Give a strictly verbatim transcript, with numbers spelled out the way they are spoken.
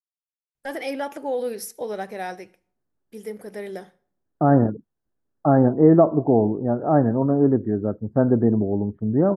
Zaten evlatlık oğluyuz olarak herhalde bildiğim kadarıyla. Aynen. Aynen evlatlık oğlu. Yani aynen ona öyle diyor zaten. Sen de benim oğlumsun diyor